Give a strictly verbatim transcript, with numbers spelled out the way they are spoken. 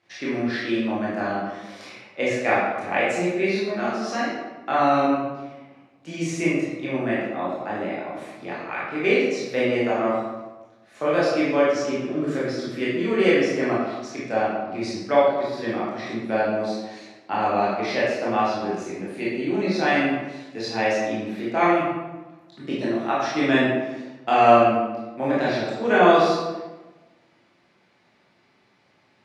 Stimmung stehen momentan. Es gab drei C Ps, um genau zu sein. Ähm, die sind im Moment auch alle auf Ja gewählt. Wenn ihr da noch Vollgas geben wollt, das geht ungefähr bis zum vierten Juli. Ihr wisst ja immer, es gibt da einen gewissen Block, bis zu dem abgestimmt werden muss. Aber geschätztermaßen wird es eben der vierte Juni sein. Das heißt, in vier Tagen bitte noch abstimmen. Ähm, momentan schaut es gut aus.